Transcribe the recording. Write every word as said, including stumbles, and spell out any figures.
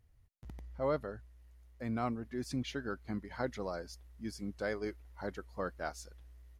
However, a non-reducing sugar can be hydrolyzed using dilute hydrochloric acid.